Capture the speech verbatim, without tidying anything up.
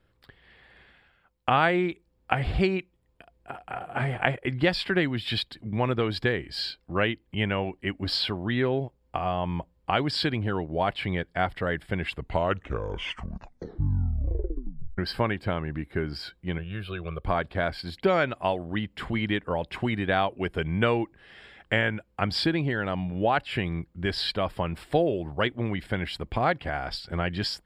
I I hate. I, I yesterday was just one of those days, right? You know, it was surreal. Um, I was sitting here watching it after I had finished the podcast. It was funny, Tommy, because, you know, usually when the podcast is done, I'll retweet it or I'll tweet it out with a note. And I'm sitting here and I'm watching this stuff unfold right when we finish the podcast. And I just